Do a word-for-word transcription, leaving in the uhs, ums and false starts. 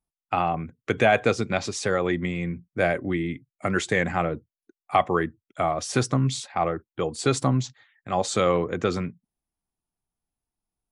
Um, but that doesn't necessarily mean that we understand how to operate uh, systems, how to build systems. And also it doesn't